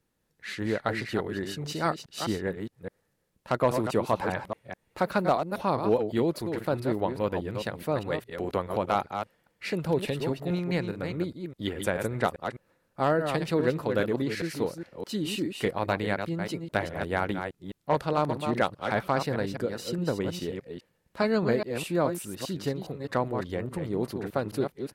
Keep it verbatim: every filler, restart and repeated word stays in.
十月二十九日星期二卸任。他告诉九号台，他看到跨国有组织犯罪网络的影响范围不断扩大，渗透全球供应链的能力也在增长，而全球人口的流离失所继续给澳大利亚边境带来压力。奥特拉姆局长还发现了一个新的威胁，他认为需要仔细监控招募严重有组织犯罪